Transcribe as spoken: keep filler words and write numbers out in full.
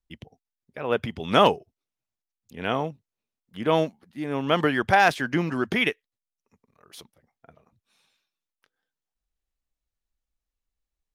people. You got to let people know, you know, you don't, you know, remember your past, you're doomed to repeat it or something. I don't know.